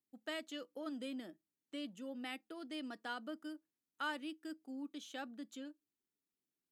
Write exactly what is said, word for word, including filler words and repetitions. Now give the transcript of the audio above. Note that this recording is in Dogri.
रूपै च होंदे न ते जोमैटो दे मताबक हर इक कूट शब्द च